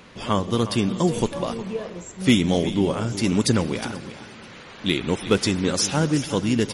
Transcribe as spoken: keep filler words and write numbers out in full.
محاضرة أو خطبة في موضوعات متنوعة لنخبة من أصحاب الفضيلة